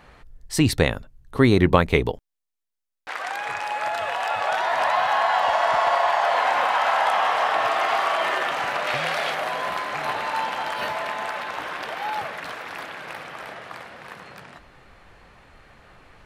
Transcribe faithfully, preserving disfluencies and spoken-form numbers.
C-SPAN, created by cable.